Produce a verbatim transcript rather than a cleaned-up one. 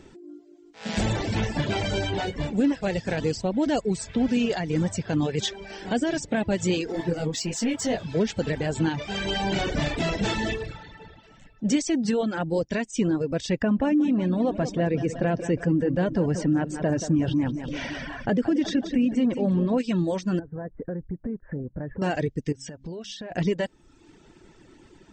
Вы на хвалях радыё «Свабода», у студыі Алена Ціхановіч. А зараз пра падзеі ў Беларусі і свеце больш падрабязна. Дзесяць дзён або траціна выбарчай кампаніі мінула пасля рэгістрацыі кандыдатаў васемнаццатага снежня. Адыходзячы тыдзень у многім можна назваць рэпетыцыяй. Прайшла рэпетыцыя плошча, гледа...